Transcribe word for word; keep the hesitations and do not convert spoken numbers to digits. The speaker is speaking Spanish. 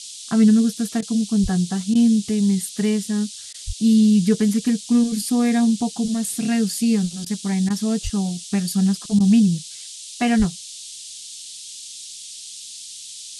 A mí no me gusta estar como con tanta gente, me estresa. Y yo pensé que el curso era un poco más reducido, no sé, por ahí unas ocho personas como mínimo. Pero no.